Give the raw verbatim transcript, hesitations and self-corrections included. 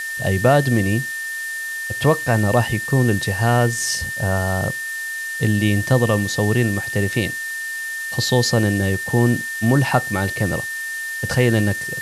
ايباد ميني اتوقع انه راح يكون الجهاز آه اللي ينتظر المصورين المحترفين، خصوصا انه يكون ملحق مع الكاميرا. تخيل انك